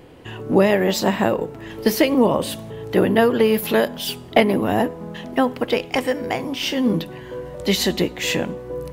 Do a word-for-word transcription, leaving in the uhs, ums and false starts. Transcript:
Where is the hope? The thing was, there were no leaflets anywhere. Nobody ever mentioned this addiction.